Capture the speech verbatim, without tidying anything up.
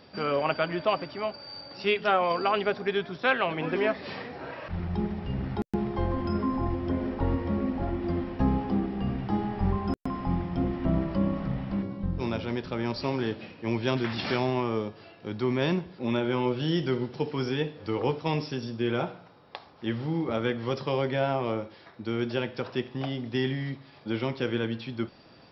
Euh, on a perdu du temps, effectivement. Si, enfin, là, on y va tous les deux tout seuls, on met une demi-heure. On n'a jamais travaillé ensemble et, et on vient de différents euh, domaines. On avait envie de vous proposer de reprendre ces idées-là. Et vous, avec votre regard de directeur technique, d'élu, de gens qui avaient l'habitude de